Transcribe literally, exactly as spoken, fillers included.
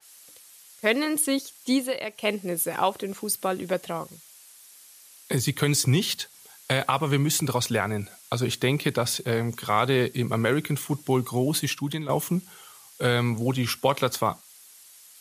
Können sich diese Erkenntnisse auf den Fußball übertragen? Sie können es nicht, aber wir müssen daraus lernen. Also ich denke, dass ähm, gerade im American Football große Studien laufen, ähm, wo die Sportler zwar